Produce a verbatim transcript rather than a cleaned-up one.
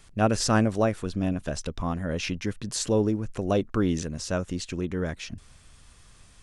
Not a sign of life was manifest upon her as she drifted slowly with the light breeze in a southeasterly direction.